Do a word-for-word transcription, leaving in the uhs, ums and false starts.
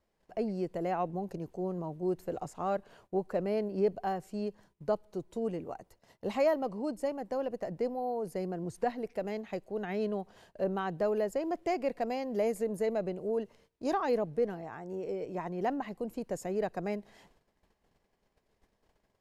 أي تلاعب ممكن يكون موجود في الأسعار، وكمان يبقى في ضبط طول الوقت. الحقيقة المجهود زي ما الدولة بتقدمه، زي ما المستهلك كمان هيكون عينه مع الدولة، زي ما التاجر كمان لازم زي ما بنقول يراعي ربنا. يعني يعني لما هيكون في تسعيرة كمان